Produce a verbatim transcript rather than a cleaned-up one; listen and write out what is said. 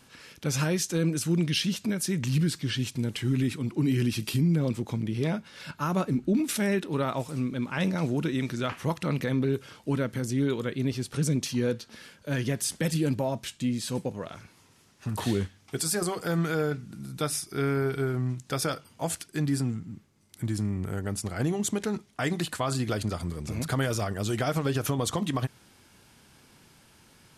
Das heißt, es wurden Geschichten erzählt, Liebesgeschichten natürlich und uneheliche Kinder und wo kommen die her. Aber im Umfeld oder auch im, im Eingang wurde eben gesagt, Procter und Gamble oder Persil oder ähnliches präsentiert. Äh, jetzt Betty and Bob, die Soap Opera. Hm, cool. Jetzt ist ja so, ähm, äh, dass, äh, dass ja oft in diesen in diesen äh, ganzen Reinigungsmitteln eigentlich quasi die gleichen Sachen drin sind. Mhm. Das kann man ja sagen. Also egal von welcher Firma es kommt, die machen